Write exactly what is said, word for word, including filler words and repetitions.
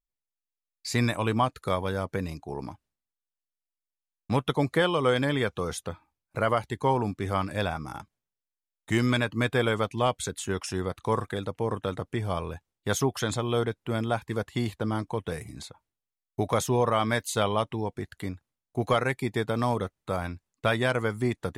Sinne oli matkaa vajaa peninkulma. Mutta kun kello löi neljätoista, rävähti koulun pihaan elämää. Kymmenet metelöivät lapset syöksyivät korkeilta portailta pihalle ja suksensa löydettyen lähtivät hiihtämään koteihinsa. Kuka suoraan metsään latua pitkin, kuka rekitietä noudattaen tai järven viittatiellä